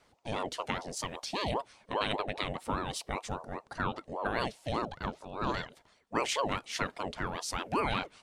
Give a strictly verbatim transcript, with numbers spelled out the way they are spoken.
In two thousand seventeen, Amanda began to form a spiritual group called Marifield of Love, where she met Shankaracharya Siberia